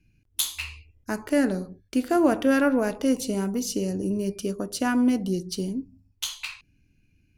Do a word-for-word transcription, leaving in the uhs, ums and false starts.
Akelo tye ka wa twero rwatte i ceng abicel i nge tyeko cam me dyeceng?